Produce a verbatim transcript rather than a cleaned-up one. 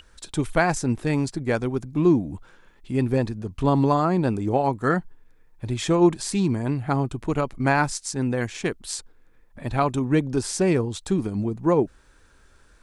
to fasten things together with glue. He invented the plumb line and the auger, and he showed seamen how to put up masts in their ships, and how to rig the sails to them with rope.